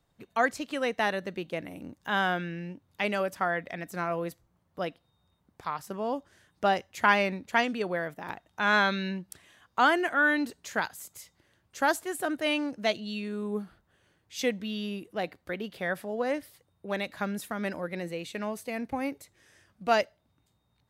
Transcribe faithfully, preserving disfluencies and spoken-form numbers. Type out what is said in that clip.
articulate that at the beginning. Um, I know it's hard and it's not always like possible, but try and try and be aware of that. Um, unearned trust. Trust is something that you should be like pretty careful with when it comes from an organizational standpoint. But